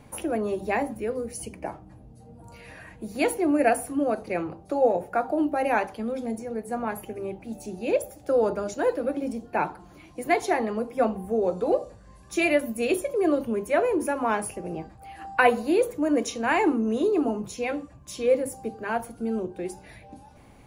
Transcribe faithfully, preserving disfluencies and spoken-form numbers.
я сделаю всегда. Если мы рассмотрим то, в каком порядке нужно делать замасливание, пить и есть, то должно это выглядеть так. Изначально мы пьем воду, через десять минут мы делаем замасливание, а есть мы начинаем минимум чем через пятнадцать минут. То есть